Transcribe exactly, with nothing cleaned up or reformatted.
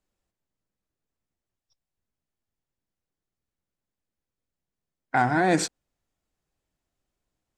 Ah, es,